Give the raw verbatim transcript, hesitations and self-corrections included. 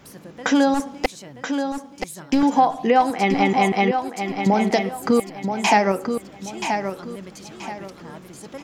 Chu Ho Leong and and and and Montague Montague